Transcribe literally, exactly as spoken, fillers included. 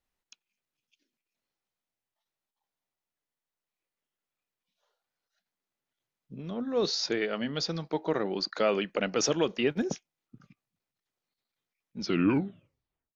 No lo sé, a mí me suena un poco rebuscado. Y para empezar, ¿lo tienes? ¿En serio?